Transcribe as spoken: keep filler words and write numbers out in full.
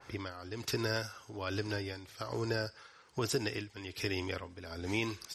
بما علمتنا وعلمنا ينفعنا وزدنا علما يا كريم يا رب العالمين.